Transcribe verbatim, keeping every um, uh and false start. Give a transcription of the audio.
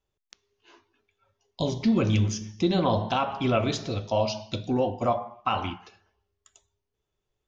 Els juvenils tenen el cap i la resta de cos de color groc pàl·lid.